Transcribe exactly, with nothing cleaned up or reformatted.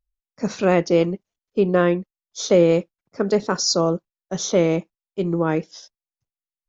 cyffredin, hunain, lle, cymdeithasol, y lle, unwaith.